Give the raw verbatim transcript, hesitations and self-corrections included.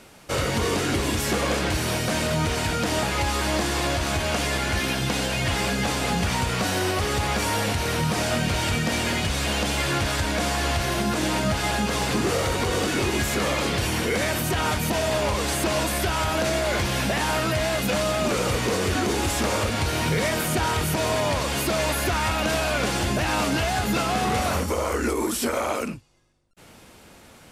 Revolution!